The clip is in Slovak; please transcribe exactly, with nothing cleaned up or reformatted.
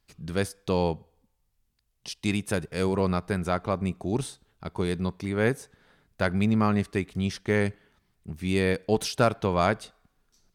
dvestoštyridsať eur na ten základný kurz ako jednotlivec, tak minimálne v tej knižke vie odštartovať